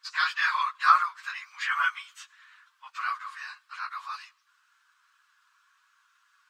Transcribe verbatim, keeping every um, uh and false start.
z každého daru, který můžeme mít, opravdově radovali.